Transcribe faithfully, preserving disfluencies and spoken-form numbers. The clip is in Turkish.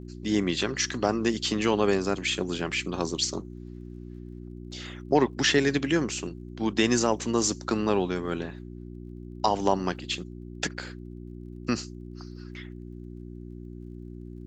diyemeyeceğim. Çünkü ben de ikinci ona benzer bir şey alacağım şimdi hazırsan. Moruk, bu şeyleri biliyor musun? Bu deniz altında zıpkınlar oluyor böyle. Avlanmak için. Tık.